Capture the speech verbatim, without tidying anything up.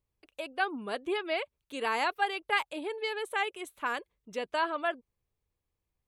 एकदम मध्यमे किराया पर एकटा एहन व्यावसायिक स्थान जतय हमर